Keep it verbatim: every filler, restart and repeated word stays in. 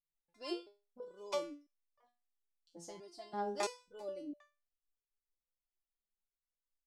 will roll. The side which another rolling.